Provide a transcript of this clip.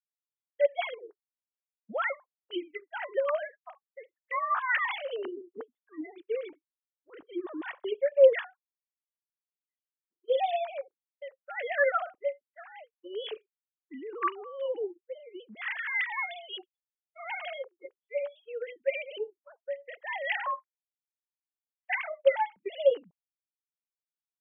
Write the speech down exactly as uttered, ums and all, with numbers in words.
Today, what is the color of the sky? Which color is it? What did Mama say to Bella? Yes, the color of the sky is blue. Very nice. And the dress you were wearing, what was the color? That's big.